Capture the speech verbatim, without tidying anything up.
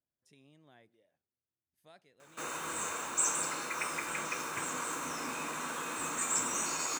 fourteen, like, yeah. Fuck it, let me...